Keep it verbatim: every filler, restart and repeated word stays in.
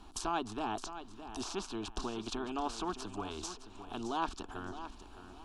Besides that, the sisters plagued her in all sorts of ways, and laughed at her.